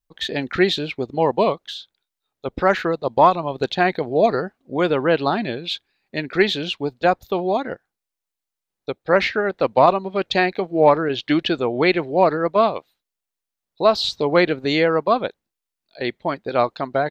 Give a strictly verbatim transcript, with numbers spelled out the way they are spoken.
increases with more books, the pressure at the bottom of the tank of water, where the red line is, increases with depth of water. The pressure at the bottom of a tank of water is due to the weight of water above, plus the weight of the air above it, a point that I'll come back